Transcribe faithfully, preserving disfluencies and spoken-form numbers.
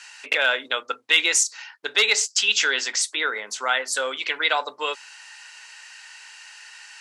Uh, you know, the biggest, the biggest teacher is experience, right? So you can read all the books.